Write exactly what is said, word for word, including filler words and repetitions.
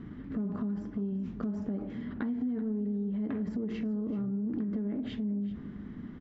from cosplay, cause like I've never really had a social um, interaction